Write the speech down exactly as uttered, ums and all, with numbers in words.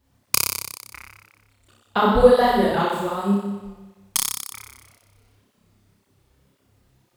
Abola le avɔa nu.